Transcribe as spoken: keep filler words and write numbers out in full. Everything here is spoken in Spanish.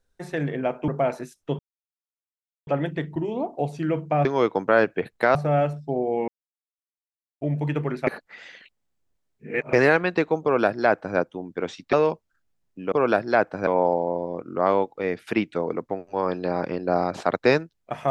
es el, el atún que preparas? ¿Es to- totalmente crudo o si lo Tengo que comprar el pescado. pasas por un poquito por el sal? Generalmente compro las latas de atún, pero si todo, lo compro las latas, lo, lo hago eh, frito, lo pongo en la, en la sartén Ajá.